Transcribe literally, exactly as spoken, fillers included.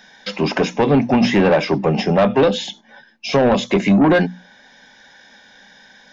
Els costos que es poden considerar subvencionables són els que figuren